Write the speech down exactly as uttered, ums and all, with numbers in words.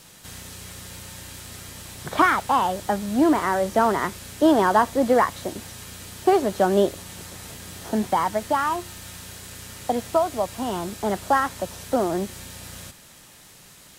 Cat A of Yuma, Arizona, emailed us the directions. Here's what you'll need. Some fabric dye, a disposable pan and a plastic spoon,